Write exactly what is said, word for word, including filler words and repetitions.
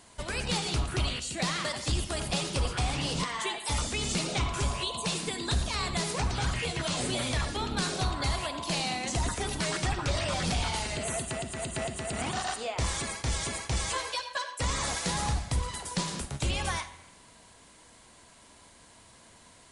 We're getting pretty trash, but these boys ain't getting any ass. Drink every drink that could be tasted. Look at us, we're fucking wasted. We stumble, mumble, no one cares, just cause we're the millionaires. Yeah. Come get fucked up. Give me my